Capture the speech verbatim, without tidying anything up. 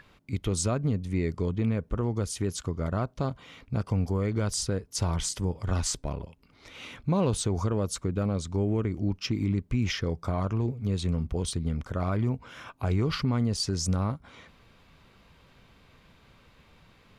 i to zadnje dvije godine Prvoga svjetskog rata, nakon kojega se carstvo raspalo. Malo se u Hrvatskoj danas govori, uči ili piše o Karlu, njezinom posljednjem kralju, a još manje se zna